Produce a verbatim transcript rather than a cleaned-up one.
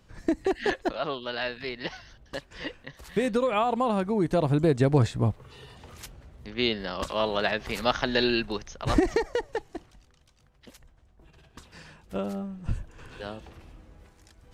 والله العظيم. في دروع ارمرها قوي ترى في البيت جابوها الشباب. يبيلنا والله العظيم ما خلى البوت عرفت.